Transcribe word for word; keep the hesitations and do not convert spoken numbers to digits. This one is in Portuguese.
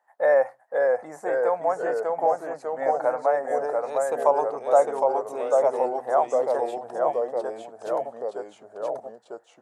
É, é. Isso aí, é, tem um monte de gente, tem um monte de gente, tem um monte de cara, mas, é, cara, mas você falou do Tiger, falou do Tiger, falou realmente é tipo, realmente é tipo, realmente é tipo, realmente é tipo.